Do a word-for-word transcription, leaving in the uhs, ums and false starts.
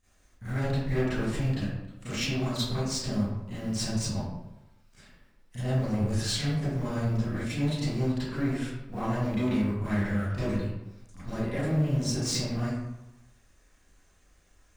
Her head appeared to have fainted, for she was quite still and insensible. And Emily, with a strength of mind that refused to yield to grief while any duty required her activity, applied every means that seemed right